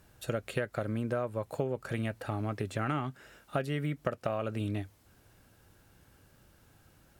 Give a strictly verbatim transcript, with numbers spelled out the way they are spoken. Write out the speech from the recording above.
ਸੁਰੱਖਿਆ ਕਰਮੀ ਦਾ ਵੱਖੋ ਵੱਖਰੀਆਂ ਥਾਵਾਂ 'ਤੇ ਜਾਣਾ ਅਜੇ ਵੀ ਪੜਤਾਲ ਅਧੀਨ ਹੈ।